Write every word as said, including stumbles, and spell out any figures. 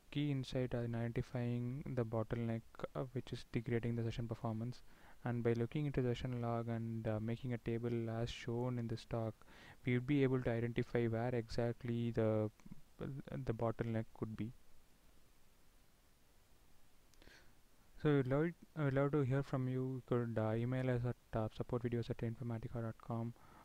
key insight identifying the bottleneck uh, which is degrading the session performance, and by looking into the session log and uh, making a table as shown in this talk, we would be able to identify where exactly the the bottleneck could be. So we'd love, I would love to hear from you. You could uh, email us at uh, support videos at informatica dot com,